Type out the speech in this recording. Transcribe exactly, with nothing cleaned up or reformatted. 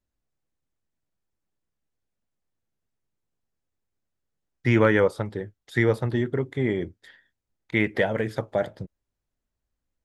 Sí, vaya bastante. Sí, bastante. Yo creo que, que te abre esa parte.